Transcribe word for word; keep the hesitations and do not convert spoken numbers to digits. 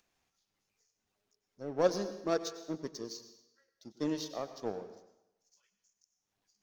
There wasn't much impetus to finish our chores.